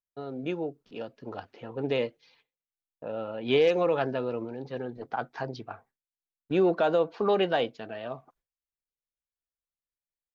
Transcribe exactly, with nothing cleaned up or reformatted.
미국이었던 것 같아요. 근데 어, 여행으로 간다 그러면은 저는 이제 따뜻한 지방. 미국 가도 플로리다 있잖아요.